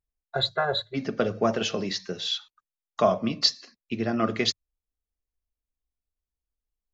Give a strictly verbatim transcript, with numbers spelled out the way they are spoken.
Està escrita per a quatre solistes, cor mixt i gran orquestra.